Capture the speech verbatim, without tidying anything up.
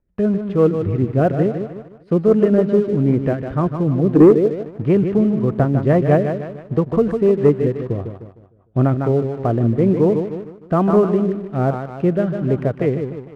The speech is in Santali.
ᱴᱟᱹᱝ ᱪᱚᱞ ᱵᱷᱤᱨᱤᱜᱟᱨ ᱨᱮ ᱥᱚᱫᱚᱨ ᱞᱮᱱᱟ ᱡᱮ ᱩᱱᱤ ᱮᱴᱟᱜ ᱴᱷᱟᱶ ᱠᱚ ᱢᱩᱫᱽᱨᱮ ᱜᱮᱞᱯᱩᱱ ᱜᱚᱴᱟᱝ ᱡᱟᱭᱜᱟᱭ ᱫᱚᱠᱷᱚᱞ ᱥᱮ ᱨᱮᱡ ᱞᱮᱫ ᱠᱚᱣᱟ᱾ ᱚᱱᱟ ᱠᱚ ᱯᱟᱞᱮᱢᱵᱮᱝᱜᱚ, ᱛᱟᱢᱨᱚᱞᱤᱝ ᱟᱨ ᱠᱮᱫᱟ ᱞᱮᱠᱟᱛᱮ